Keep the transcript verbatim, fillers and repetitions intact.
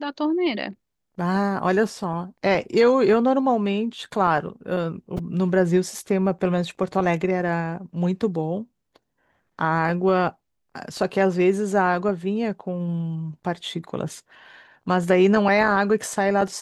da torneira. Ah, olha só. É, eu, eu normalmente, claro, ah, o- no Brasil o sistema, pelo menos de Porto Alegre, era muito bom. A água, ah, só que às vezes a água vinha com partículas. Mas daí não é a água que sai lá do